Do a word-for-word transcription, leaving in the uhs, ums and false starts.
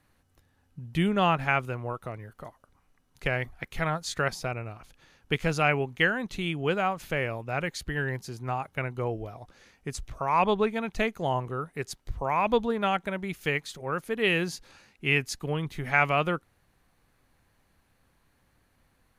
do not have them work on your car. Okay? I cannot stress that enough, because I will guarantee without fail that experience is not going to go well. It's probably going to take longer. It's probably not going to be fixed, or if it is, it's going to have other